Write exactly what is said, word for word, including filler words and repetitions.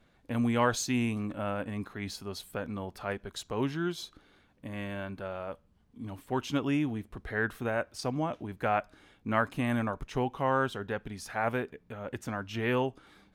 And we are seeing uh, an increase of those fentanyl type exposures. And, uh, you know, fortunately, we've prepared for that somewhat. We've got Narcan in our patrol cars. Our deputies have it. Uh, it's in our jail.